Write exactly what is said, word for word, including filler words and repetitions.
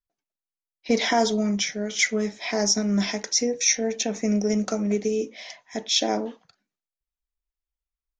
It has one church which has an active Church of England community at Chau.